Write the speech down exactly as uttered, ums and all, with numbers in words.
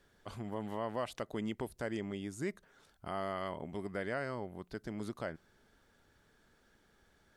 ваш такой неповторимый язык благодаря вот этой музыкальной.